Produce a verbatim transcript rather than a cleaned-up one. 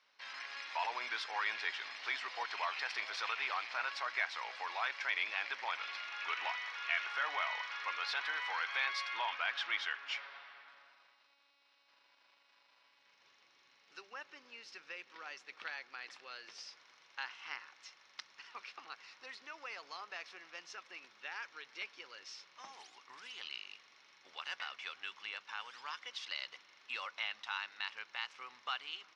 Following this orientation, please report to our testing facility on planet Sargasso for live training and deployment. Good luck and farewell from the Center for Advanced Lombax Research. The weapon used to vaporize the Cragmites was a hat. Oh, come on. There's no way a Lombax would invent something that ridiculous. Oh, really? What about your nuclear-powered rocket sled? Your antimatter bathroom buddy?